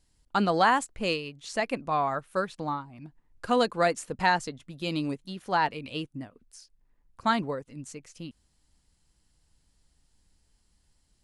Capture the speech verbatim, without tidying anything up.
On the last page, second bar, first line, Kullak writes the passage beginning with E-flat in eighth notes, Klindworth in sixteenth.